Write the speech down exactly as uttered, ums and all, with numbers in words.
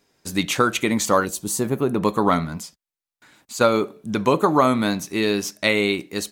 the church getting started, specifically the book of Romans. So the book of Romans is a is